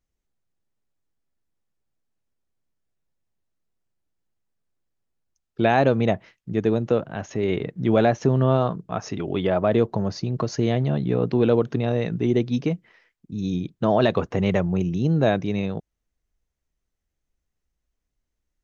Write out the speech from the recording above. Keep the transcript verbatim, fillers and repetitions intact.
Claro, mira, yo te cuento, hace, igual hace uno, hace uy, ya varios, como cinco o seis años, yo tuve la oportunidad de, de ir a Iquique y no, la costanera es muy linda, tiene